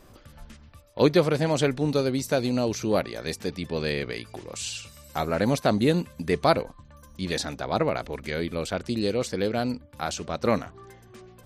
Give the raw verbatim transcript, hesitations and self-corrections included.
Hoy te ofrecemos el punto de vista de una usuaria de este tipo de vehículos. Hablaremos también de paro y de Santa Bárbara, porque hoy los artilleros celebran a su patrona.